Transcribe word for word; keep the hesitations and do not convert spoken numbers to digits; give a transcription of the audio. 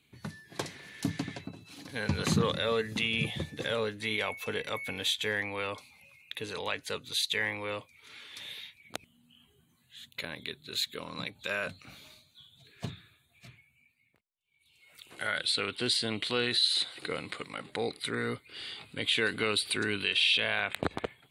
And this little L E D, the L E D, I'll put it up in the steering wheel because it lights up the steering wheel. Just kind of get this going like that. Alright, so with this in place, go ahead and put my bolt through. Make sure it goes through this shaft